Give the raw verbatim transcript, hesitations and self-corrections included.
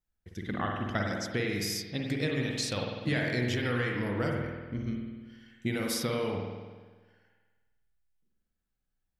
They can occupy that space and, and sell. Yeah, and generate more revenue. Mm-hmm. You know, so